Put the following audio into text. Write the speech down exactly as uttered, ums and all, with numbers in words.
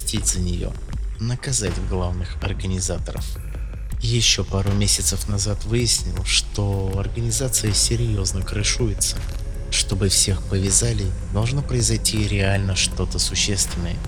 за нее, наказать главных организаторов. Еще пару месяцев назад выяснил, что организация серьезно крышуется. Чтобы всех повязали, должно произойти реально что-то существенное.